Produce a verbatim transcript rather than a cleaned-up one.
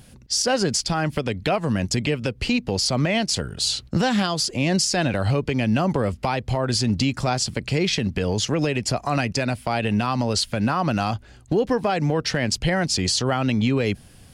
says it's time for the government to give the people some answers. The House and Senate are hoping a number of bipartisan declassification bills related to unidentified anomalous phenomena will provide more transparency surrounding U A P.